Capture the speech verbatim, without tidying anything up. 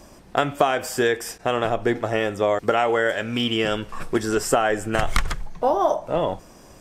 I'm five six. I don't know how big my hands are, but I wear a medium, which is a size not. Oh. Oh.